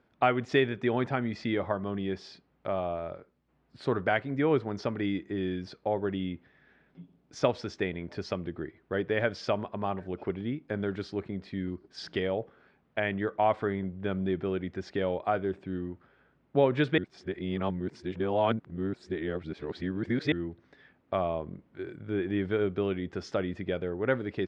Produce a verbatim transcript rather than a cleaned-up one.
I would say that the only time you see a harmonious uh, sort of backing deal is when somebody is already self-sustaining to some degree, right? They have some amount of liquidity and they're just looking to scale, and you're offering them the ability to scale either through, well, just you know, through um, the the ability to study together, whatever the case